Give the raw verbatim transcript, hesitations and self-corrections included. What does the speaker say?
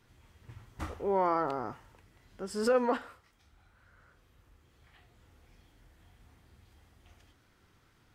哇，这是什么？